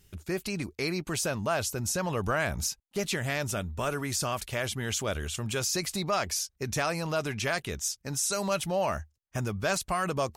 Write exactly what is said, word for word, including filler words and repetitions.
fifty to eighty percent less than similar brands. Get your hands on buttery soft cashmere sweaters from just sixty bucks, Italian leather jackets, and so much more. And the best part about